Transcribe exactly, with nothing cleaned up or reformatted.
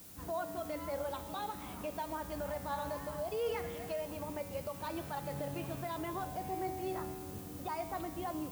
Pozo del Cerro de las Pavas, que estamos haciendo reparación de tuberías, que venimos metiendo caños para que el servicio sea mejor. Esa es mentira. Ya esa mentira ni